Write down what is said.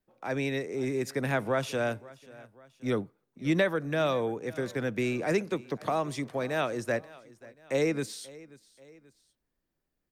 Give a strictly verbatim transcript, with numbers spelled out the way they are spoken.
I mean, it, it's going to have Russia, you know, you never know if there's going to be, I think the, the problems you point out is that, A, this